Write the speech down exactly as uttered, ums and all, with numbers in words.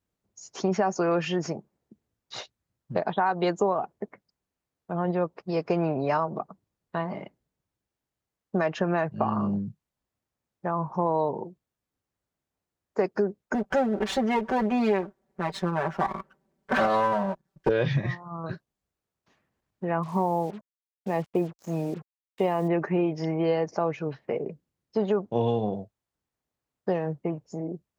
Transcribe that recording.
停下所有事情，啥也别做了，然后就也跟你一样吧，哎，买车买房，嗯、然后在各各各世界各地买车买房。哦，对。嗯，然后买飞机，这样就可以直接到处飞，这就哦，私人飞机。